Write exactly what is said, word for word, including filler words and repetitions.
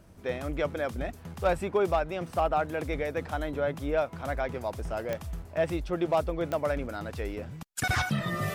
हैं उनके अपने अपने, तो ऐसी कोई बात नहीं। हम सात आठ लड़के गए थे, खाना एंजॉय किया, खाना खा के वापस आ गए। ऐसी छोटी बातों को इतना बड़ा नहीं बनाना चाहिए।